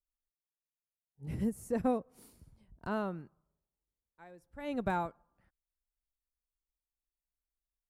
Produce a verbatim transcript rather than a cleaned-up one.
so um, I was praying about